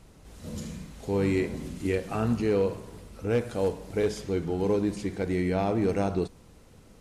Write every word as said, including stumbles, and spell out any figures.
koji je anđeo rekao presvetoj Bogorodici kad je javio radost